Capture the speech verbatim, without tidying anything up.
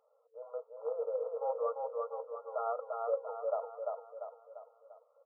un mestiere in modo anche di